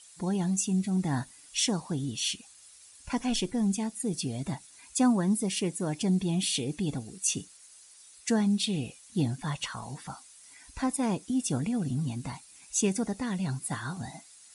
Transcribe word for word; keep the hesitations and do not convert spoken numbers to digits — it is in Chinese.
博洋心中的社会意识。他开始更加自觉地将文字视作针砭时弊的武器。专制引发嘲讽，他在一九六零年代写作的大量杂文